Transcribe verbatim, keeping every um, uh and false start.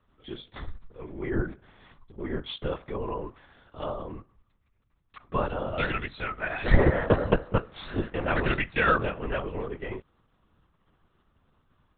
just a weird, weird stuff going on. Um, but uh, they're gonna be so bad. and that they're was, gonna be terrible. That one, that was one of the games.